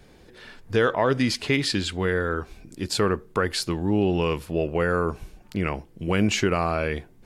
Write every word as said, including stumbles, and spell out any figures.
There are these cases where it sort of breaks the rule of, well, where, you know, when should I